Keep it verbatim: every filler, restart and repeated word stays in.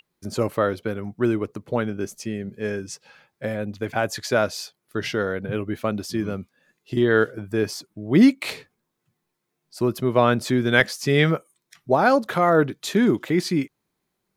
and so far has been, and really what the point of this team is. And they've had success for sure. And it'll be fun to see them here this week. So let's move on to the next team. Wild card two. Casey,